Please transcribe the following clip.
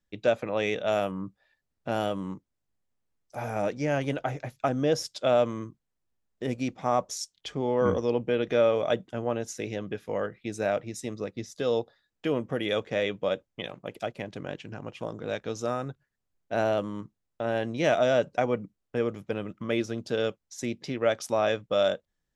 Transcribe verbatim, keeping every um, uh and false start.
definitely. Um, um, uh, yeah, you know, I I, I missed um, Iggy Pop's tour mm. a little bit ago. I I want to see him before he's out. He seems like he's still doing pretty okay, but you know, like I can't imagine how much longer that goes on. Um, and yeah, uh, I would. It would have been amazing to see T-Rex live, but